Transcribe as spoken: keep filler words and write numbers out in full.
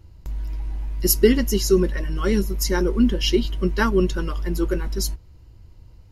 Es bildet sich somit eine neue soziale Unterschicht und darunter noch ein sogenanntes